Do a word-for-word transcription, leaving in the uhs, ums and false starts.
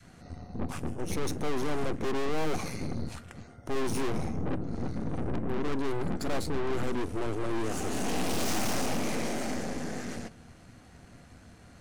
Вот сейчас ползем на перевал, ползу. Вроде красный не горит, можно ехать.